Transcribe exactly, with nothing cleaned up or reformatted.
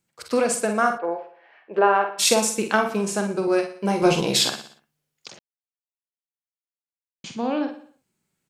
Które z tematów dla Shasti Anfinsen były najważniejsze? Manchmal